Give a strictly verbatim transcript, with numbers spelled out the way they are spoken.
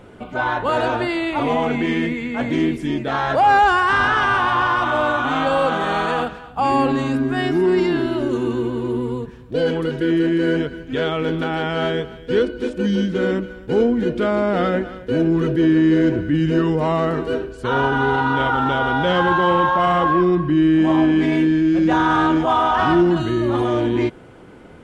Wanna be, I wanna be a deep sea diver. Oh, I wanna be, oh yeah, all these things for you. Wanna be gal and night, just to squeeze and hold you tight. Wanna be the beat of your heart, so we're never, never, never gonna part. Won't be, won't be a dime, won't be.